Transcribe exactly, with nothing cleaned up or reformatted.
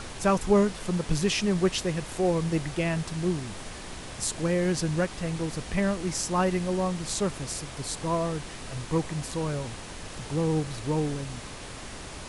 Southward, from the position in which they had formed, they began to move, the squares and rectangles apparently sliding along the surface of the scarred and broken soil, the globes rolling.